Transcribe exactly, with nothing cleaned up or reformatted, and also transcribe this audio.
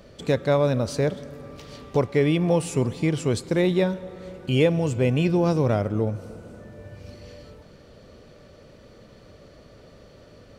que acaba de nacer, porque vimos surgir su estrella y hemos venido a adorarlo.